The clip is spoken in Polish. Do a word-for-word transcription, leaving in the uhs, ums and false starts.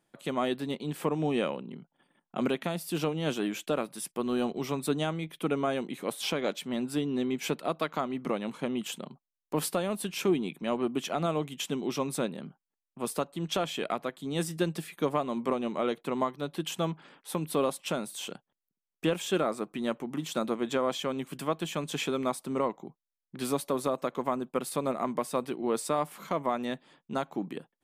a jedynie informuje o nim. Amerykańscy żołnierze już teraz dysponują urządzeniami, które mają ich ostrzegać między innymi przed atakami bronią chemiczną. Powstający czujnik miałby być analogicznym urządzeniem. W ostatnim czasie ataki niezidentyfikowaną bronią elektromagnetyczną są coraz częstsze. Pierwszy raz opinia publiczna dowiedziała się o nich w dwa tysiące siedemnastym roku, gdy został zaatakowany personel ambasady U S A w Hawanie na Kubie.